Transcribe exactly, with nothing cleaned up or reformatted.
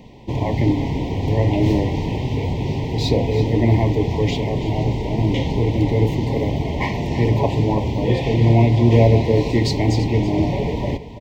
How can they're on over it? So they're going to have their push. They haven't had it then, and it would have been good if we could have made a couple more plays. But you don't want to do that at the, the expense of good money.